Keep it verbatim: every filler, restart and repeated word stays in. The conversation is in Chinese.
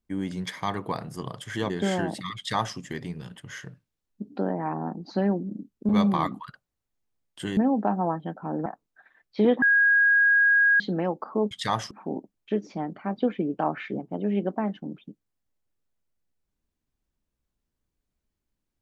因为已经插着管子了，就是要也是对家家属决定的，就是对啊，所以要不要拔管，嗯，没有办法完全考虑到，其实它是没有科家属普之前，它就是一道实验，它就是一个半成品。